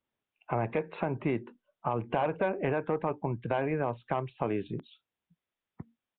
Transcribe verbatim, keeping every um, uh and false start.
En aquest sentit, el Tàrtar era tot el contrari dels Camps Elisis.